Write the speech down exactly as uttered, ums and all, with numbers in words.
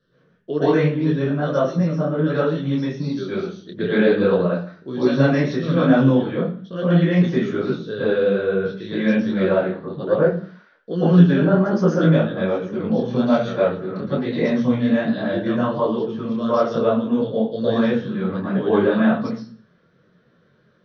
O renkli üzerinden de aslında insanların birazcık bilmesini istiyoruz görevler olarak. O yüzden renk seçimi önemli oluyor. Sonra bir renk seçiyoruz ee, işte yönetim ve idare kurulu olarak. Onun üzerinden ben tasarım yapmaya başlıyorum, opsiyonlar çıkartıyorum. Tabii ki en son yine e, birden fazla opsiyonumuz varsa ben bunu onaya sunuyorum, hani oylama yapmak